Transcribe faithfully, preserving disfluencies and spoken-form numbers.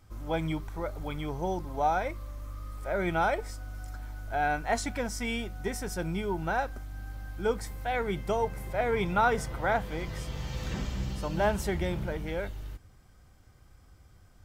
when you pre when you hold Y. Very nice. And as you can see, this is a new map. Looks very dope, very nice graphics. Some Lancer gameplay here.